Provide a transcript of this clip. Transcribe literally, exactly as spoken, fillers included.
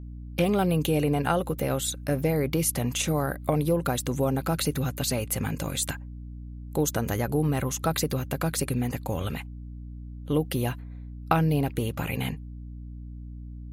Englanninkielinen alkuteos A Very Distant Shore on julkaistu vuonna kaksituhattaseitsemäntoista. Kustantaja Gummerus kaksituhattakaksikymmentäkolme. Lukija Anniina Piiparinen.